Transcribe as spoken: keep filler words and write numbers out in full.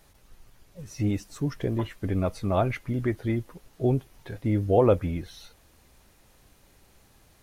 Sie ist zuständig für den nationalen Spielbetrieb und die Wallabies.